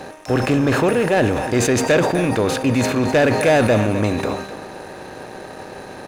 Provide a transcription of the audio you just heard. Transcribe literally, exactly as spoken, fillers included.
Porque el mejor regalo es estar juntos y disfrutar cada momento.